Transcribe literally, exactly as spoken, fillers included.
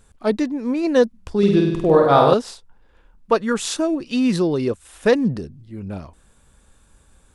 I didn't mean it, pleaded poor Alice. But you're so easily offended, you know.